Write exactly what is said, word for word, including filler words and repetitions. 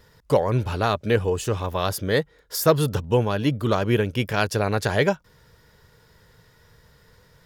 کون بھلا اپنے ہوش و حواس میں سبز دھبوں والی گلابی رنگ کی کار چلانا چاہے گا؟